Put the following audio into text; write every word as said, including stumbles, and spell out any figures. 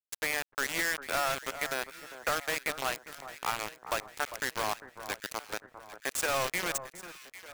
fan for years, uh, was gonna start making like, I don't know, like country rock music or something. And so he was